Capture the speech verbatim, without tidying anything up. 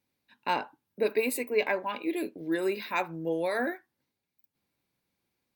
Uh, but basically, I want you to really have more